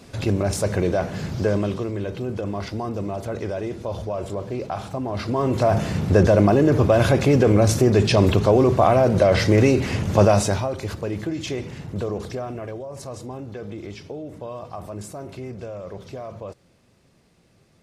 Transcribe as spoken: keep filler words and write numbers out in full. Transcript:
کې مرسته کړې ده. د ملګرو ملتونو د ماشومان د ملاتړ ادارې په خوارځواکۍ اخته ماشومان ته د درملنې په برخه کې د مرستې د چمتو کولو په اړه د شمیرې په داسې حال کې خبرې کړې چې د روغتیا نړیوال سازمان دبليو ایچ او په افغانستان کې د روغتیا په